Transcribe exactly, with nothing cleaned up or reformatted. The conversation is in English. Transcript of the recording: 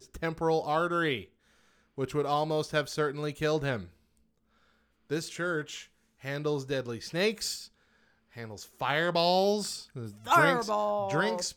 temporal artery, which would almost have certainly killed him. This church handles deadly snakes, handles fireballs, Fireball. drinks, drinks